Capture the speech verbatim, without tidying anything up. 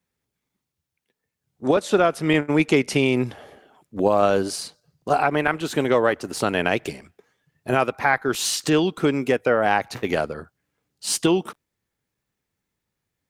What stood out to me in Week eighteen was, I mean, I'm just going to go right to the Sunday night game, and how the Packers still couldn't get their act together, still